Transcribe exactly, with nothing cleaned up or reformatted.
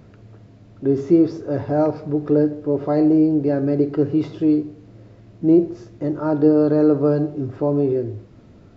receives a health booklet profiling their medical history, needs and other relevant information